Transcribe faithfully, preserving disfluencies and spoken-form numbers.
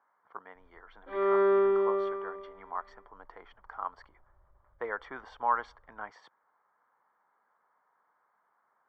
for many years and have become even closer during Genumark's implementation of commsku. They are two of the smartest and nicest